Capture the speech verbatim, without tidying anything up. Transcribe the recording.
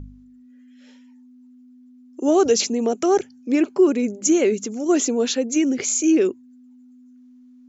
лодочный мотор меркурий девять восемь лошадиных сил